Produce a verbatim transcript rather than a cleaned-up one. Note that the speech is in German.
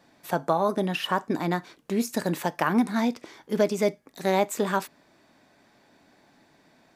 verborgene Schatten einer düsteren Vergangenheit über diese rätselhaften